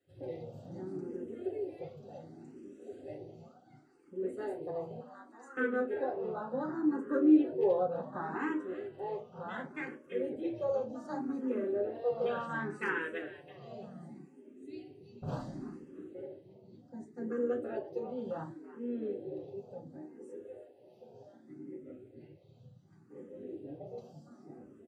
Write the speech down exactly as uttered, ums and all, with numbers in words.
Come sempre. La buona con il cuore, il titolo di San Michele non poteva mancare. Questa bella trattoria. Mm.